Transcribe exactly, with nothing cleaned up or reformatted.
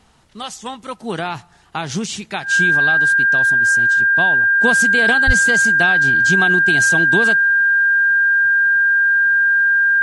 Nós fomos procurar a justificativa lá do Hospital São Vicente de Paula, considerando a necessidade de manutenção dos